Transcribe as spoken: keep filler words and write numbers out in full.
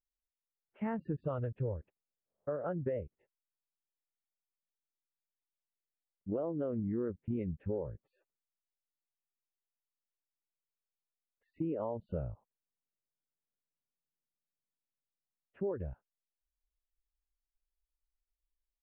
Casusana or unbaked. Well-known European torts. See also: Torta.